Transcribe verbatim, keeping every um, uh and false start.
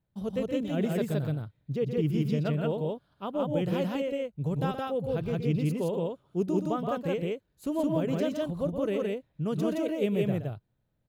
ᱦᱚᱛᱮᱛᱮᱧ ᱟᱹᱲᱤᱥ ᱟᱠᱟᱱᱟ ᱡᱮ ᱴᱤᱵᱷᱤ ᱪᱮᱱᱮᱞ ᱠᱚ ᱟᱵᱚ ᱵᱮᱲᱦᱟᱭᱛᱮ ᱜᱷᱚᱴᱟᱣ ᱠᱚ ᱵᱷᱟᱜᱮ ᱡᱤᱱᱤᱥ ᱠᱚ ᱩᱫᱩᱜ ᱵᱟᱝ ᱠᱟᱛᱮ ᱥᱩᱢᱩᱝ ᱵᱟᱹᱲᱤᱡᱟᱱ ᱠᱷᱚᱵᱚᱨ ᱠᱚᱨᱮ ᱱᱚᱡᱚᱨᱮ ᱮᱢ ᱮᱫᱟ ᱾